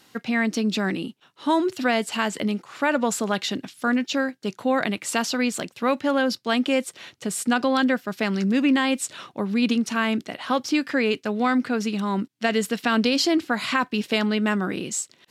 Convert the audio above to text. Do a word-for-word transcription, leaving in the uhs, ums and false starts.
your parenting journey. Home Threads has an incredible selection of furniture, decor, and accessories like throw pillows, blankets to snuggle under for family movie nights or reading time that helps you create the warm, cozy home that is the foundation for happy family memories.